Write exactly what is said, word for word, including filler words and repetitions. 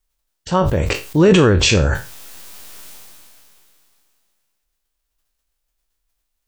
Topic: Literature.